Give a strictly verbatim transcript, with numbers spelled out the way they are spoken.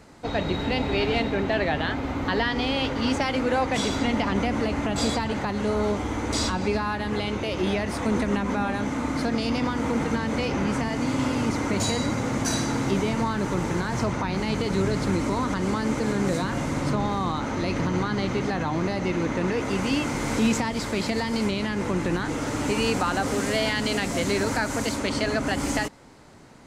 ఒక different variant ఉంటుంది కదా, అలానే ఈ సారీ కూడా ఒక డిఫరెంట్, అంటే లైక్ ప్రతిసారి కళ్ళు అవి కావడం, లేదంటే ఇయర్స్ కొంచెం నవ్వడం. సో నేనేమనుకుంటున్నా అంటే ఈసారి స్పెషల్ ఇదేమో అనుకుంటున్నా. సో పైన అయితే చూడొచ్చు మీకు హనుమంతులుండగా, సో లైక్ హనుమాన్ అయితే ఇట్లా రౌండ్గా తిరుగుతుండు. ఇది ఈసారి స్పెషల్ అని నేను అనుకుంటున్నా. ఇది బాలాపూర్రే అని నాకు తెలియదు, కాకపోతే స్పెషల్గా ప్రతిసారి